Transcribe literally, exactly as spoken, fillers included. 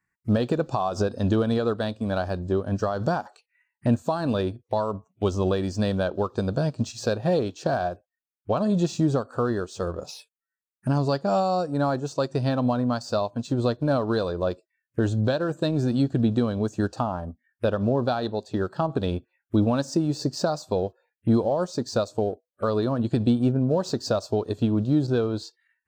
make a deposit, and do any other banking that I had to do, and drive back. And finally, Barb was the lady's name that worked in the bank, and she said, "Hey, Chad, why don't you just use our courier service?" And I was like, oh, you know, I just like to handle money myself. And she was like, no, really, like, there's better things that you could be doing with your time that are more valuable to your company. We want to see you successful. You are successful early on. You could be even more successful if you would use those